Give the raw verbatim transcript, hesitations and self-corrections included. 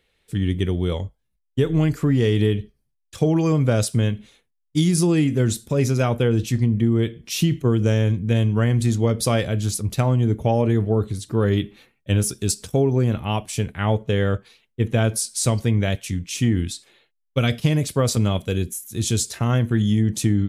for you to get a wheel. Get one created, total investment. Easily, there's places out there that you can do it cheaper than than Ramsey's website. I just, I'm telling you, the quality of work is great, and it's, it's totally an option out there if that's something that you choose. But I can't express enough that it's it's just time for you to